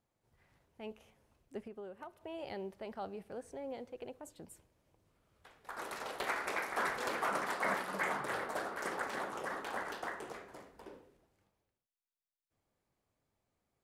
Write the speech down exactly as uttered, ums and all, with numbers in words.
thank the people who helped me, and thank all of you for listening, and take any questions.